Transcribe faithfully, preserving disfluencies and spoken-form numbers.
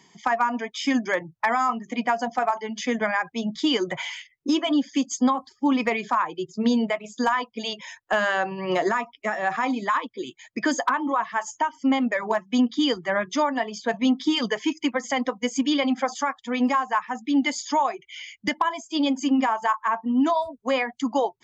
five hundred children, around three thousand five hundred children have been killed. Even if it's not fully verified, it means that it's likely, um, like uh, highly likely, because UNRWA has staff members who have been killed. There are journalists who have been killed. fifty percent of the civilian infrastructure in Gaza has been destroyed. The Palestinians in Gaza have nowhere to go.